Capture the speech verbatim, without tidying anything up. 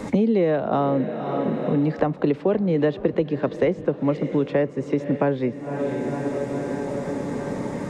Или э, у них там в Калифорнии даже при таких обстоятельствах можно, получается, сесть на пожизненно.